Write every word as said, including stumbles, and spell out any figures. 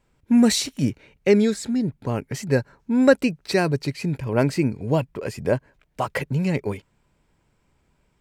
ꯃꯁꯤꯒꯤ ꯑꯦꯃ꯭ꯌꯨꯁꯃꯦꯟꯠ ꯄꯥꯔꯛ ꯑꯁꯤꯗ ꯃꯇꯤꯛ ꯆꯥꯕ ꯆꯦꯛꯁꯤꯟ-ꯊꯧꯔꯥꯡꯁꯤꯡ ꯋꯥꯠꯄ ꯑꯁꯤꯗ ꯄꯥꯈꯠꯅꯤꯡꯉꯥꯏ ꯑꯣꯏ ꯫